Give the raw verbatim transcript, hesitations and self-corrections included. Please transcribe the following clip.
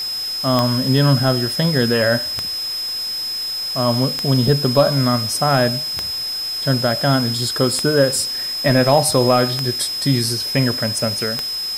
um, and you don't have your finger there, um, when you hit the button on the side, turn it back on, it just goes to this. And it also allows you to, to use this fingerprint sensor.